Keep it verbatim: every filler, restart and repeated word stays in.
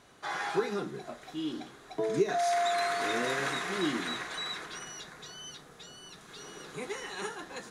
three hundred. A P. Yes. There's a P.